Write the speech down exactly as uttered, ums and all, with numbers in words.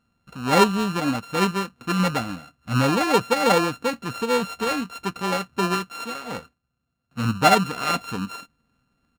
roses on a favorite prima donna, and the little fellow was put to sore straits to collect the rich shell. In Bud's absence,